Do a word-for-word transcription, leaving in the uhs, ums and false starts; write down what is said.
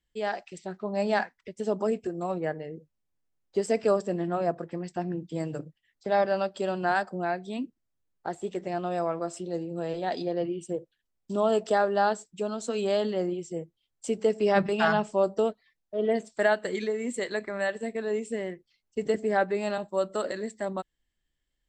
que estás con ella, este sos vos y tu novia, le digo. Yo sé que vos tenés novia, ¿por qué me estás mintiendo? Yo la verdad no quiero nada con alguien así que tenga novia o algo así, le dijo ella. Y él le dice, no, ¿de qué hablas? Yo no soy él, le dice. Si te fijas bien ah. en la foto, él es, espérate, y le dice, lo que me da risa es que le dice él, si te fijas bien en la foto, él está más